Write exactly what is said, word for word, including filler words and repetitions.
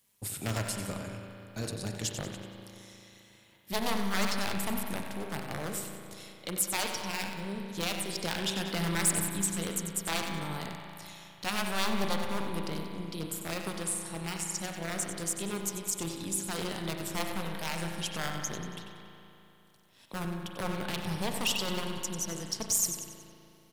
auf Narrative ein. Also seid gespannt. Wir nehmen heute am fünften Oktober auf. In zwei Tagen jährt sich der Anschlag der Hamas auf Israel zum zweiten Mal. Daher wollen wir der Toten gedenken, die infolge des Hamas-Terrors und des Genozids durch Israel an der Bevölkerung in Gaza verstorben sind. Und um ein paar Hilfestellungen bzw. Tipps zu